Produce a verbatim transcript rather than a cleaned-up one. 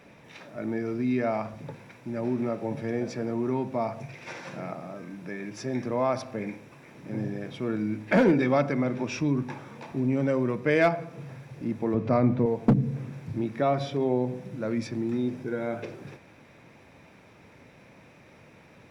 Al mediodía inauguro una conferencia en Europa uh, del Centro Aspen en el, sobre el, el debate Mercosur-Unión Europea y por lo tanto mi caso, la viceministra